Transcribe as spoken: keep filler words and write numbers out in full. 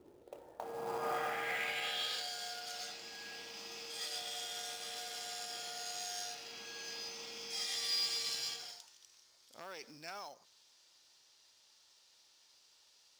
All right, now